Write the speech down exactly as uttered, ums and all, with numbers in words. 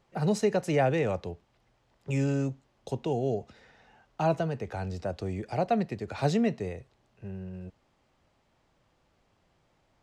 あの生活やべえわということを改めて感じたという改めてというか初めてうん